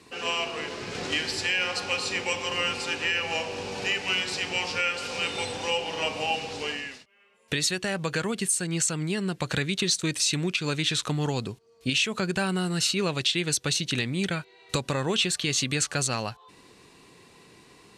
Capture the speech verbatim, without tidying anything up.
И все, спаси, Богородица Дева, Ты пояси божественный покров рабом Твоим. Пресвятая Богородица, несомненно, покровительствует всему человеческому роду. Еще когда она носила во чреве Спасителя мира, то пророчески о себе сказала: